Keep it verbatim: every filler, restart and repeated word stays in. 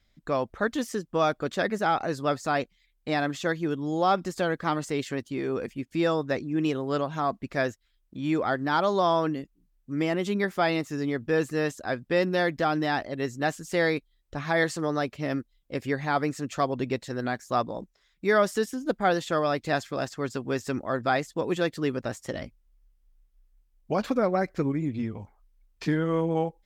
go purchase his book, go check his out his website, and I'm sure he would love to start a conversation with you if you feel that you need a little help, because you are not alone managing your finances in your business. I've been there, done that. It is necessary to hire someone like him if you're having some trouble to get to the next level. Euros, this is the part of the show where I like to ask for last words of wisdom or advice. What would you like to leave with us today? What would I like to leave you? To